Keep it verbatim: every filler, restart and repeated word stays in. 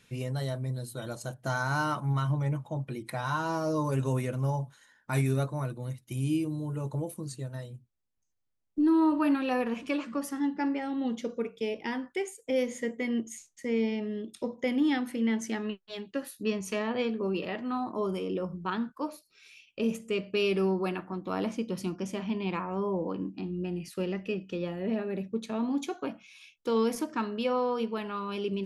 Bien allá en Venezuela, o sea, está más o menos complicado, el gobierno ayuda con algún estímulo, ¿cómo funciona ahí? No, bueno, la verdad es que las cosas han cambiado mucho porque antes eh, se, ten- se, mm, obtenían financiamientos, bien sea del gobierno o de los bancos, este, pero bueno, con toda la situación que se ha generado en, en Venezuela, que, que ya debes haber escuchado mucho, pues todo eso cambió y bueno,